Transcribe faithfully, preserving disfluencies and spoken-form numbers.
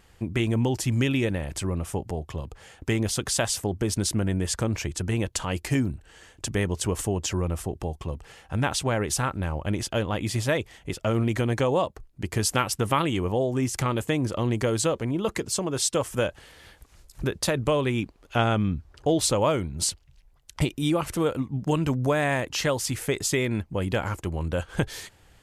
being a multi-millionaire to run a football club, being a successful businessman in this country, to being a tycoon to be able to afford to run a football club. And that's where it's at now. And it's like you say, it's only going to go up, because that's the value of all these kind of things, only goes up. And you look at some of the stuff that that Ted Boehly um, also owns. You have to wonder where Chelsea fits in. Well, you don't have to wonder.